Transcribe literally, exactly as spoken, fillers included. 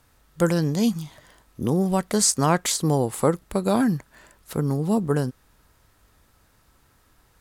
Blønding. Nå var det snart småfolk på garden, for nå var blønd.